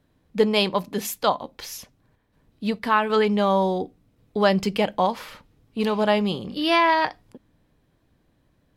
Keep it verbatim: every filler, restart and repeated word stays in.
the name of the stops, you can't really know when to get off. You know what I mean? Yeah.